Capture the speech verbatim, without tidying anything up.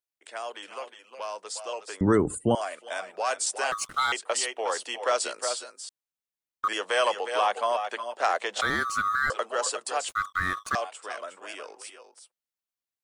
County looked while the sloping roof line and wide stacks create a sporty presence. The available black optic package, aggressive touch, out trim and wheels.